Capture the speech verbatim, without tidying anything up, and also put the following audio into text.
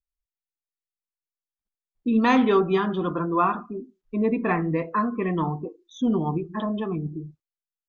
Il meglio di Angelo Branduardi e ne riprende anche le note su nuovi arrangiamenti.